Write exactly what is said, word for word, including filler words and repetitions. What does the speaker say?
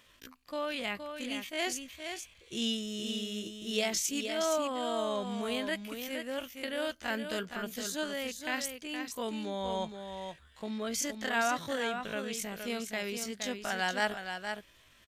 y actrices, y, y ha sido, y ha sido muy enriquecedor, muy creo, tanto el proceso, tanto el proceso de, casting de casting como, como, como ese como trabajo, ese trabajo de improvisación, de improvisación que habéis hecho, que habéis para, hecho dar, para dar